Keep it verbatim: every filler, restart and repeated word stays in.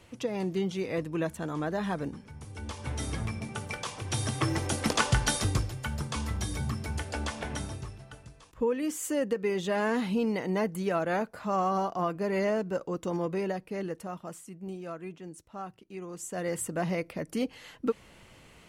Jane Dingy ed buletinamada hebben. پلیس دبیجه هین ندیاره که آگره به اتومبیل که لطاق سیدنی یا ریجنز پارک ایرو سر سبه کتی